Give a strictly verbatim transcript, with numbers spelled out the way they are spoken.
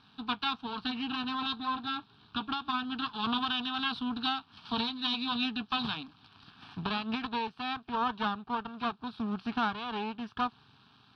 दुपट्टा four sided रहने वाला pure का, कपड़ा पाँच मीटर ऑल ओवर रहने वाला सूट का, और रेंज रहेगी only triple nine. Branded base है, प्योर जाम कॉटन के आपको सूट सिखा रहे हैं। रेट इसका